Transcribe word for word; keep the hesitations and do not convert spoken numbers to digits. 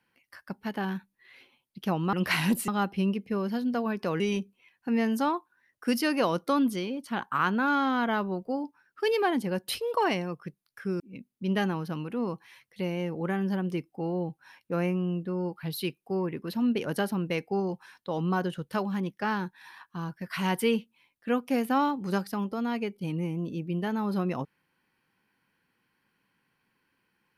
"갑갑하다. 이렇게 엄마랑 가야지." 엄마가 비행기표 사 준다고 할 때 얼리 하면서 그 지역이 어떤지 잘 안 알아보고 흔히 말하는 제가 튄 거예요. 그 그 민다나오 섬으로. "그래 오라는 사람도 있고 여행도 갈 수 있고 그리고 선배 여자 선배고 또 엄마도 좋다고 하니까 아 그래 가야지." 그렇게 해서 무작정 떠나게 되는 이 민다나오 섬이 어